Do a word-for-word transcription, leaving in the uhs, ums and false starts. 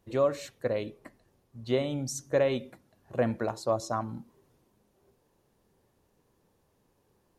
George Craig, James Craig reemplazó a Sam.